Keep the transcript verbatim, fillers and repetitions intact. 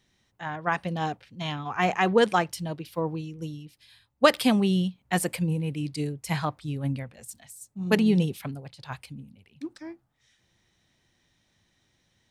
uh, wrapping up now, I, I would like to know before we leave, what can we as a community do to help you in your business? Mm-hmm. What do you need from the Wichita community? Okay.